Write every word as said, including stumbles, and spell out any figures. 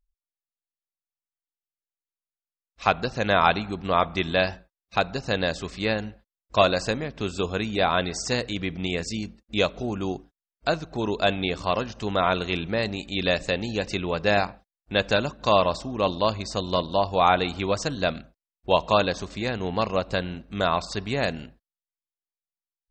حدثنا علي بن عبد الله حدثنا سفيان قال سمعت الزهري عن السائب بن يزيد يقول أذكر أني خرجت مع الغلمان إلى ثنية الوداع نتلقى رسول الله صلى الله عليه وسلم، وقال سفيان مرة مع الصبيان: